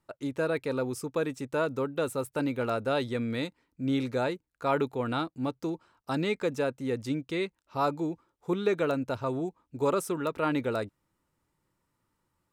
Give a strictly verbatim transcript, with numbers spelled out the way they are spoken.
ಇತರ ಕೆಲವು ಸುಪರಿಚಿತ ದೊಡ್ಡ ಸಸ್ತನಿಗಳಾದ ಎಮ್ಮೆ, ನೀಲ್ಗಾಯ್, ಕಾಡುಕೋಣ ಮತ್ತು ಅನೇಕ ಜಾತಿಯ ಜಿಂಕೆ ಹಾಗೂ ಹುಲ್ಲೆಗಳಂತಹವು ಗೊರಸುಳ್ಳ ಪ್ರಾಣಿಗಳಾಗಿವೆ.